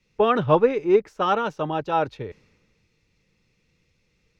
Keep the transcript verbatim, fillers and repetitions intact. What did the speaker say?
પણ હવે એક સારા સમાચાર છે.